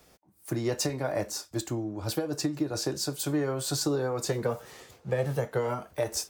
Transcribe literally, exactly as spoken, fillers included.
Fordi jeg tænker, at hvis du har svært ved at tilgive dig selv, så, så, vil jeg jo, så sidder jeg jo og tænker, hvad er det, der gør, at